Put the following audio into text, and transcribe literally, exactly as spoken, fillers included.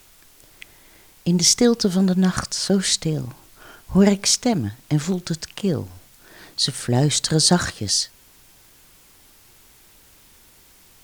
In de stilte van de nacht zo stil, hoor ik stemmen en voelt het kil. Ze fluisteren zachtjes.